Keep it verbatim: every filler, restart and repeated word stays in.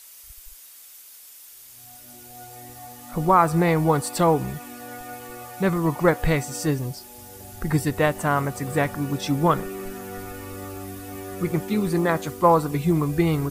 A wise man once told me, never regret past decisions, because at that time that's exactly what you wanted. We confuse the natural flaws of a human being with